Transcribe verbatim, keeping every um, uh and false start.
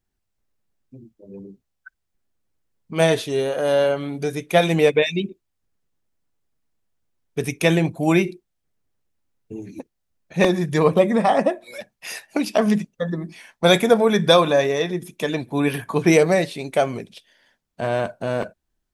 ماشي. أم، بتتكلم ياباني؟ بتتكلم كوري؟ هي دي الدولة يا جدعان. مش عارف بتتكلم إيه. ما انا كده بقول الدولة، هي ايه اللي بتتكلم كوري غير كوريا؟ ماشي نكمل. آه آه